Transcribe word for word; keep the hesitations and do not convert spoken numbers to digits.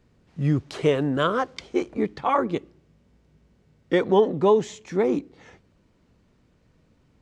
you cannot hit your target. It won't go straight.